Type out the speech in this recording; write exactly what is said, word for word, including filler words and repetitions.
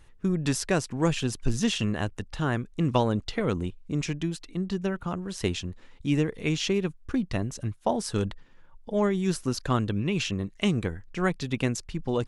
who discussed Russia's position at the time, involuntarily introduced into their conversation either a shade of pretense and falsehood or useless condemnation and anger directed against people